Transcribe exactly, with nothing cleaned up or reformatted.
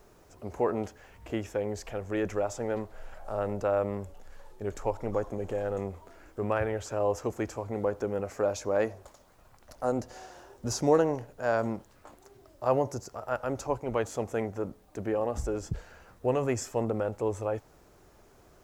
important key things, kind of readdressing them and um, you know, talking about them again and reminding ourselves, hopefully talking about them in a fresh way. And this morning, um, I wanted to, I, I'm talking about something that, to be honest, is one of these fundamentals that I